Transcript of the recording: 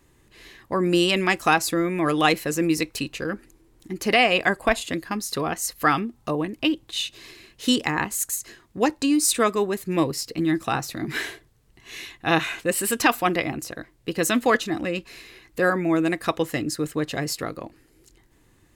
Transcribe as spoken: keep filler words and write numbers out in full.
or me in my classroom, or life as a music teacher. And today, our question comes to us from Owen H. He asks, what do you struggle with most in your classroom? uh, this is a tough one to answer, because unfortunately, there are more than a couple things with which I struggle.